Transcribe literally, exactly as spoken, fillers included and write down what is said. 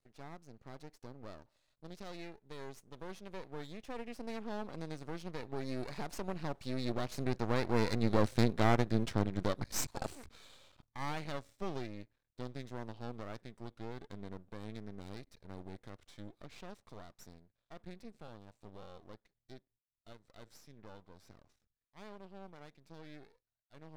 jobs and projects done well. Let me tell you, there's the version of it where you try to do something at home, and then there's a version of it where you have someone help you, you watch them do it the right way, and you go, thank God I didn't try to do that myself. I have fully done things around the home that I think look good, and then a bang in the night, and I wake up to a shelf collapsing, a painting falling off the wall. Like, it, I've, I've seen it all go south. I own a home, and I can tell you, I know